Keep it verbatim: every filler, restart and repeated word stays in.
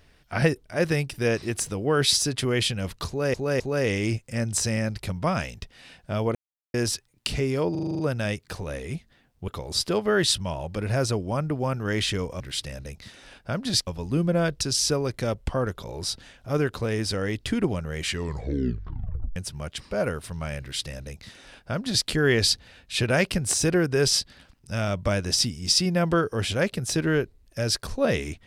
I I think that it's the worst situation of clay, clay, clay and sand combined. Uh, what is kaolinite clay? Still very small, but it has a one-to-one ratio understanding. I'm just of alumina to silica particles. Other clays are a two-to-one ratio and hold. It's much better from my understanding. I'm just curious, should I consider this uh, by the C E C number or should I consider it as clay